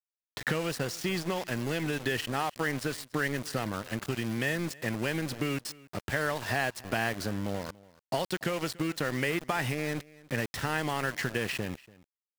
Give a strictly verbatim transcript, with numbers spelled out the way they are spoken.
Tecovas has seasonal and limited edition offerings this spring and summer, including men's and women's boots, apparel, hats, bags, and more. All Tecovas boots are made by hand in a time-honored tradition.